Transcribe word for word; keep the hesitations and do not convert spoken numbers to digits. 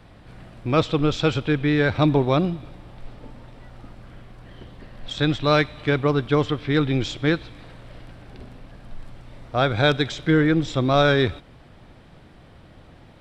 must of necessity be a humble one, since, like uh, Brother Joseph Fielding Smith, I've had experience of my